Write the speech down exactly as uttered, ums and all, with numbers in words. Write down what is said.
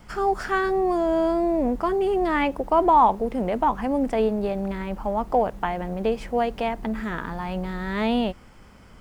เข้าข้างมึงก็นี่ไงกูก็บอกกูถึงได้บอกให้มึงใจเย็นๆไงเพราะว่าโกรธไปมันไม่ได้ช่วยแก้ปัญหาอะไรไง